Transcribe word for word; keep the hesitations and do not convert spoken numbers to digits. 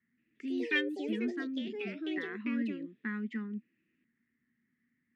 智勳小心翼翼打開了包裝